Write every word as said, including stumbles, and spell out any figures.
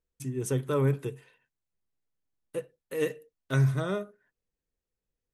Sí, exactamente. Eh, eh, ajá.